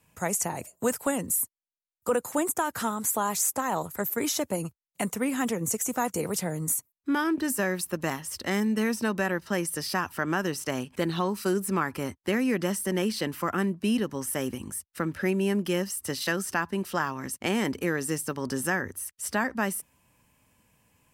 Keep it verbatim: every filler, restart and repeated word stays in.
price tag with Quince. Go to quince.com slash style for free shipping and three sixty-five day returns. Mom deserves the best, and there's no better place to shop for Mother's Day than Whole Foods Market. They're your destination for unbeatable savings, from premium gifts to show-stopping flowers and irresistible desserts. Start by